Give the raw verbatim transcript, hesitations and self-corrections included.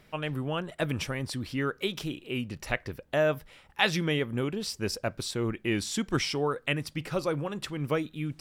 Hello everyone, Evan Transu here, aka Detective Ev. As you may have noticed, this episode is super short, and it's because I wanted to invite you